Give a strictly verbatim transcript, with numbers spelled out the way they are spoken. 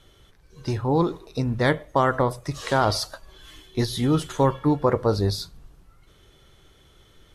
The hole in that part of the cask is used for two purposes.